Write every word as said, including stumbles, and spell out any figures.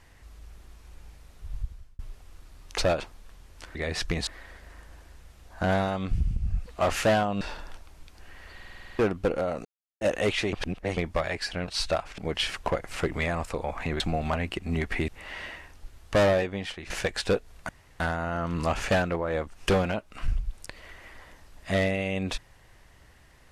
So, okay, spins. Um, I found a bit. Uh, it actually me by accident stuff, which quite freaked me out. I thought, oh, here was more money, getting a new piece. But I eventually fixed it. Um, I found a way of doing it, and